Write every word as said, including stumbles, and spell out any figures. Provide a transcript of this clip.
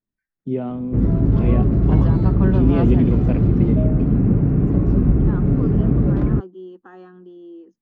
Yang kayak, oh gini aja di dokter gitu jadinya. Sebelumnya aku lihat kemarin lagi tayang di